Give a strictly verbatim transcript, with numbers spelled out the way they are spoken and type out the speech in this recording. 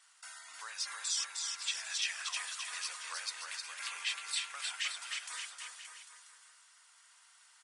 Breast Smooth Jazz is a breast breast medication.